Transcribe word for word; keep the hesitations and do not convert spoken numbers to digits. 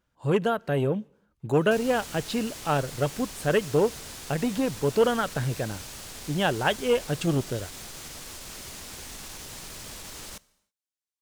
ᱦᱚᱭᱫᱟᱜ ᱛᱟᱭᱚᱢ ᱜᱚᱰᱟ ᱨᱮᱭᱟᱜ ᱟᱹᱪᱤᱞ ᱟᱨ ᱨᱟᱹᱯᱩᱫ ᱥᱟᱨᱮᱡ ᱫᱚ ᱟᱹᱰᱤᱜᱮ ᱵᱚᱛᱚᱨᱟᱱᱟᱜ ᱛᱟᱦᱮᱸ ᱠᱟᱱᱟ ᱾ ᱤᱧᱟᱹᱜ ᱞᱟᱡᱽ ᱮ ᱟᱹᱪᱩᱨ ᱩᱛᱟᱹᱨᱟ ᱾